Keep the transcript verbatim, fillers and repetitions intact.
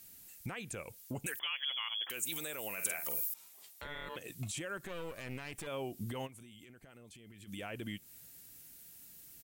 Naito when they're because even they don't want to tackle it. Um, Jericho and Naito going for the Intercontinental Championship, the I W